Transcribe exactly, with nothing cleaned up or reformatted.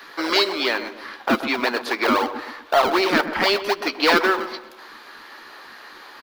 Minion a few minutes ago. Uh, we have painted together